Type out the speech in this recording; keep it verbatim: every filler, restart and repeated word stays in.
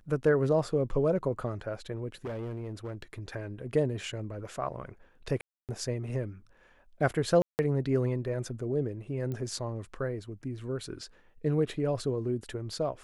That there was also a poetical contest in which the Ionians went to contend, again is shown by the following, taken from the same hymn. After celebrating the Delian dance of the women, he ends his song of praise with these verses, in which he also alludes to himself.